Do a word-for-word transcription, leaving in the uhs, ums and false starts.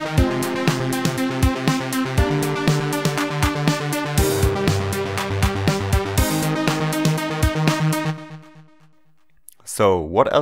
So what else